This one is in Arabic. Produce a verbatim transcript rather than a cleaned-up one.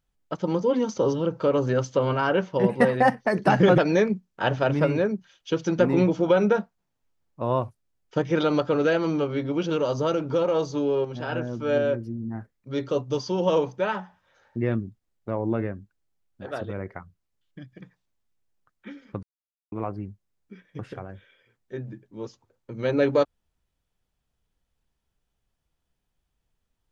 آه، طب ما تقول يا اسطى ازهار الكرز يا اسطى، ما انا عارفها والله دي. انت عارفها عارفها منين؟ عارف عارفها منين؟ منين؟ شفت انت كونج منين؟ فو باندا؟ اه. فاكر لما كانوا دايما ما بيجيبوش غير ازهار الجرس ومش يا عارف ابن آه، الذين. بيقدسوها وبتاع. جامد. لا والله جامد. عيب احسبها عليك. لك يا عم. والله العظيم. خش عليا. ادي بص، بما انك بقى